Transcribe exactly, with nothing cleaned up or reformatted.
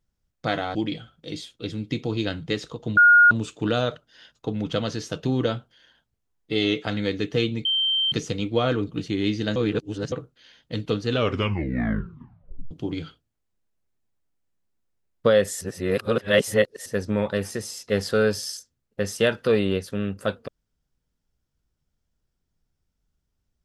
para Furia. Es, es un tipo gigantesco, con mucha muscular, con mucha más estatura, eh, a nivel de técnica, que estén igual o inclusive Island o Irapuza. Entonces, la verdad, no, Furia. Pues sí, ese- ese es mo- ese es- eso es, es cierto y es un factor